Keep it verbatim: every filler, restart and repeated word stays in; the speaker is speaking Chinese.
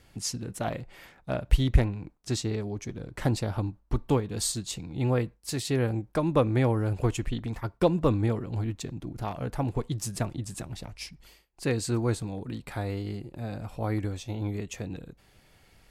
次的在呃批评这些我觉得看起来很不对的事情，因为这些人根本没有人会去批评他，根本没有人会去监督他，而他们会一直这样一直这样下去。这也是为什么我离开呃华语流行音乐圈的